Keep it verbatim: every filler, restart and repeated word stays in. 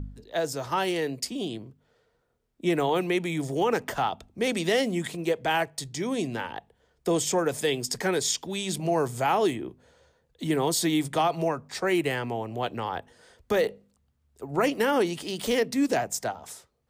as a high-end team, you know, and maybe you've won a cup, maybe then you can get back to doing that, those sort of things to kind of squeeze more value, you know, so you've got more trade ammo and whatnot. But right now, you, you can't do that stuff.